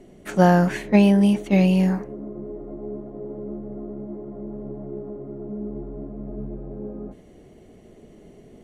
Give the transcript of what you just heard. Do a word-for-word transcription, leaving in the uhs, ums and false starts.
flow freely through you.